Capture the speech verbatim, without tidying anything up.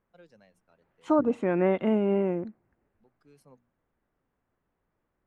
あるじゃないですか、あれって。そうですよね。ええ。僕、その